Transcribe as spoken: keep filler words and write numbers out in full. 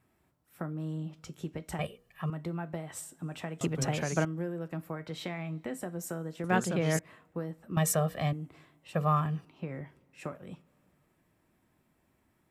for me to keep it tight. I'm going to do my best. I'm going to try to keep it tight. But I'm really looking forward to sharing this episode that you're about to hear with myself and Siobhan here shortly.